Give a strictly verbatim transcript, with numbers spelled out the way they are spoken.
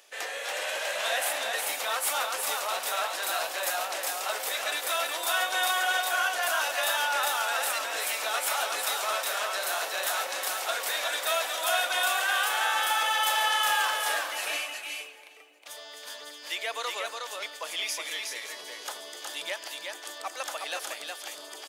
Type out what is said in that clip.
बरोबर बरोबर ही पहिली सिगरेट दिग्या दिग्या आपला पहिला पहिला फ्रेंड